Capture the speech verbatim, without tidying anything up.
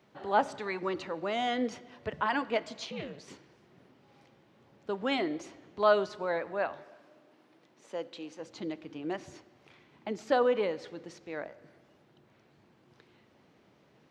blustery winter wind, but I don't get to choose. The wind blows where it will, said Jesus to Nicodemus, and so it is with the Spirit.